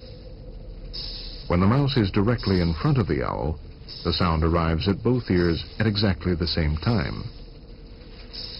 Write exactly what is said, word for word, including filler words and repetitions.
When the mouse is directly in front of the owl, the sound arrives at both ears at exactly the same time.